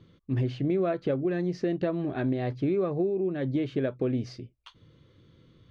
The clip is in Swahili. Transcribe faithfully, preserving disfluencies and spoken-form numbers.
Mheshimiwa Kyagulanyi Ssentamu ameachiliwa huru na jeshi la polisi.